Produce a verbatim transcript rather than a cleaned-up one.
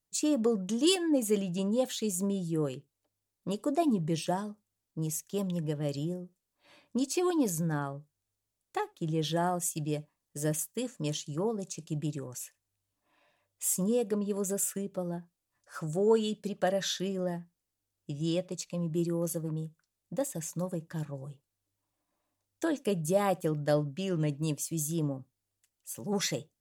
чей был длинной заледеневшей змеей. Никуда не бежал, ни с кем не говорил, ничего не знал. Так и лежал себе, застыв меж елочек и берез. Снегом его засыпало, хвоей припорошило, веточками березовыми да сосновой корой. Только дятел долбил над ним всю зиму. «Слушай,